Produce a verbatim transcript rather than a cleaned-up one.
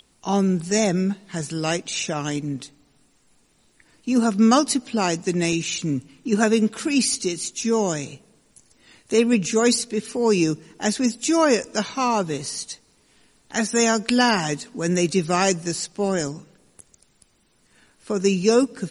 On them has light shined. You have multiplied the nation. You have increased its joy. They rejoice before you as with joy at the harvest, as they are glad when they divide the spoil. For the yoke of